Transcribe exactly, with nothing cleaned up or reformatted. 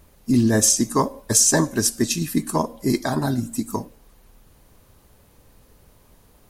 Il lessico è sempre specifico e analitico.